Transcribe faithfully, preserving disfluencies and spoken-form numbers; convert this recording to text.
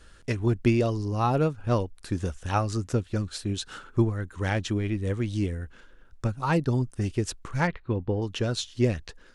It would be a lot of help to the thousands of youngsters who are graduated every year, but I don't think it's practicable just yet